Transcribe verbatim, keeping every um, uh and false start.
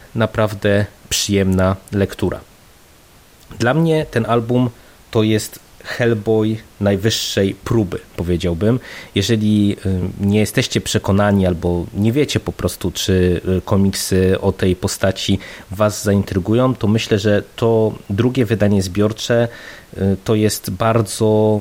naprawdę przyjemna lektura. Dla mnie ten album to jest Hellboy najwyższej próby, powiedziałbym. Jeżeli nie jesteście przekonani albo nie wiecie po prostu, czy komiksy o tej postaci was zaintrygują, to myślę, że to drugie wydanie zbiorcze to jest bardzo